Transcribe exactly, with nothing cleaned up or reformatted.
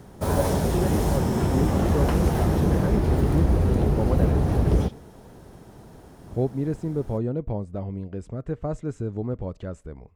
خب میرسیم به پایان پانزدهمین قسمت فصل سوم پادکستمون.